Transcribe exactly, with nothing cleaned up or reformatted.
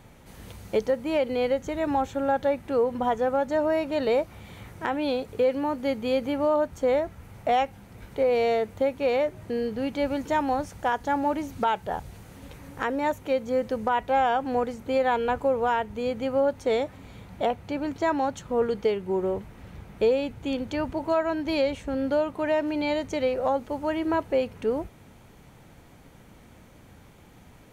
এটা দিয়ে নেড়ে চেড়ে মশলাটা একটু ভাজা ভাজা হয়ে গেলে আমি এর মধ্যে দিয়ে দিব হচ্ছে এক থেকে দুই টেবিল চামচ কাঁচা মরিচ বাটা। আমি আজকে যেহেতু বাটা মরিচ দিয়ে রান্না করব, আর দিয়ে দিব হচ্ছে এক টেবিল চামচ হলুদের গুঁড়ো। এই তিনটে উপকরণ দিয়ে সুন্দর করে আমি নেড়ে চেড়ে অল্প পরিমাপে একটু